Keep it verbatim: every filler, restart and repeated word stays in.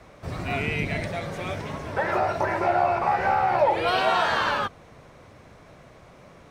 Sí, que aquí está el sol. ¡Viva el primero de mayo! ¡Viva!